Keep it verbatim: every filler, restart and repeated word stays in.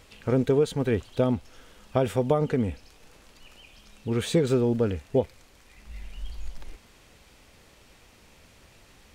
РЕН-ТВ смотреть. Там Альфа-банками уже всех задолбали. О!